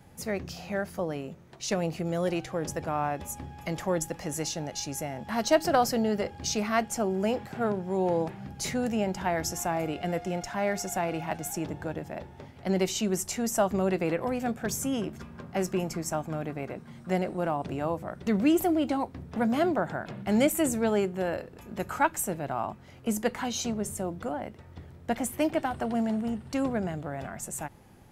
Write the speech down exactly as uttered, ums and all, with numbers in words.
It's very carefully showing humility towards the gods and towards the position that she's in. Hatshepsut also knew that she had to link her rule to the entire society, and that the entire society had to see the good of it. And that if she was too self-motivated, or even perceived as being too self-motivated, then it would all be over. The reason we don't remember her, and this is really the, the crux of it all, is because she was so good. Because think about the women we do remember in our society.